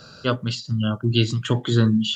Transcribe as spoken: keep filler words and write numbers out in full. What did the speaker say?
yapmıştım ya. Bu gezin çok güzelmiş.